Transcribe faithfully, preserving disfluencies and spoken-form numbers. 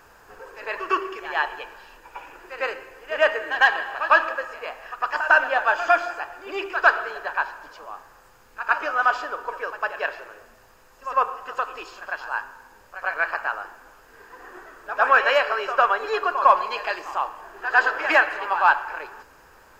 Теперь тут меня ответишь. Теперь перед намертво, только по себе. Пока сам не обожжешься, никто тебе не докажет ничего. Копил на машину, купил поддержанную. Всего пятьсот тысяч прошла. Прогрохотала. Домой доехала из дома ни гудком, ни колесом. Даже дверцу не могу открыть.